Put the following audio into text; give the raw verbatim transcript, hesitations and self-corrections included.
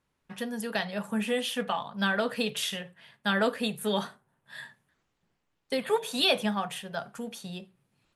真的就感觉浑身是宝，哪儿都可以吃，哪儿都可以做。对，猪皮也挺好吃的，猪皮。